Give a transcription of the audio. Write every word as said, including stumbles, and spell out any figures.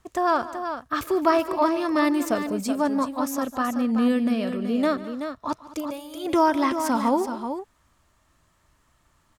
त आफू बाहेक अन्य मानिसहरूको जीवनमा असर पार्ने निर्णयहरू लिन अति नै डर लाग्छ हौ।